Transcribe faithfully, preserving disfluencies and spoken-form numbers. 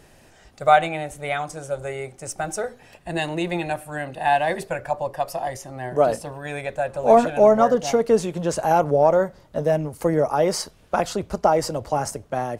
dividing it into the ounces of the dispenser, and then leaving enough room to add. I always put a couple of cups of ice in there right. just to really get that dilution. Or, or another trick is you can just add water, and then for your ice, actually put the ice in a plastic bag.